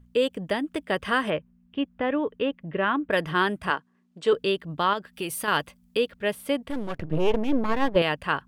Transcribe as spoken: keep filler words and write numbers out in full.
एक दंतकथा है कि तरु एक ग्राम प्रधान था जो एक बाघ के साथ एक प्रसिद्ध मुठभेड़ में मारा गया था।